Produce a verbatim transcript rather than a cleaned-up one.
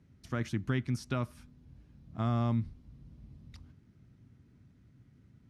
for actually breaking stuff. Um,